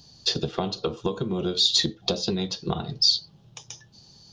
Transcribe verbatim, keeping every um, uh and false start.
To the front of locomotives to detonate mines.